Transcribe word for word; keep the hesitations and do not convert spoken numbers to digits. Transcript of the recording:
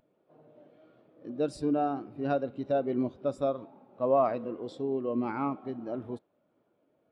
درسنا في هذا الكتاب المختصر قواعد الأصول ومعاقد الفصول.